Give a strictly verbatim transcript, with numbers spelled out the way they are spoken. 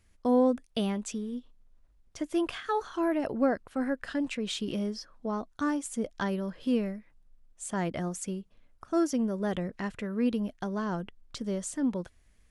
Old auntie, to think how hard at work for her country she is, while I sit idle here," sighed Elsie, closing the letter after reading it aloud to the assembled.